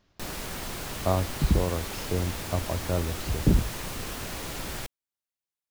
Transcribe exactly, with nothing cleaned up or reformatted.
ак сорок семь апокалипсис